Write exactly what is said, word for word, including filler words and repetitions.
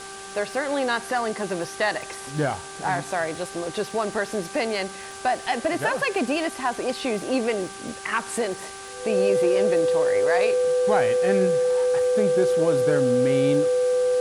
They're certainly not selling because of aesthetics. Yeah. Uh, sorry, just just one person's opinion. But uh, but it yeah. sounds like Adidas has issues even absent the Yeezy inventory, right? Right, and I think this was their main